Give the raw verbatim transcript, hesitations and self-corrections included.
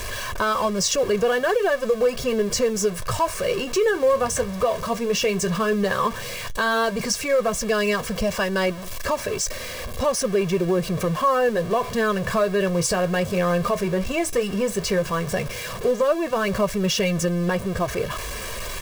uh, on this shortly. But I noted over the weekend in terms of coffee, do you know more of us have got coffee machines at home now uh, because fewer of us are going out for cafe-made coffees, possibly due to working from home and lockdown and COVID, and we started making our own coffee. But here's the here's the terrifying thing. Although we're buying coffee machines and making coffee at home,